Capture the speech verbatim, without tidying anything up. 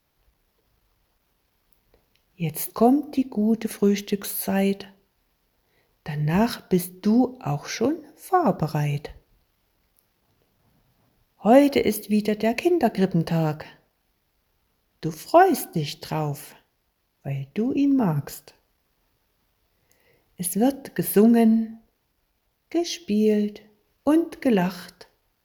Jetzt kommt die gute Frühstückszeit. Danach bist du auch schon fahrbereit. Heute ist wieder der Kinderkrippentag. Du freust dich drauf, weil du ihn magst. Es wird gesungen, gespielt und gelacht.